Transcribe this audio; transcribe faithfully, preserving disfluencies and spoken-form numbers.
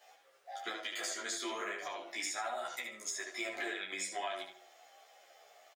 La aplicación estuvo rebautizada en septiembre del mismo año.